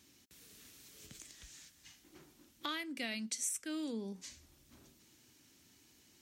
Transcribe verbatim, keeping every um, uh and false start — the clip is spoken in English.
I'm going to school.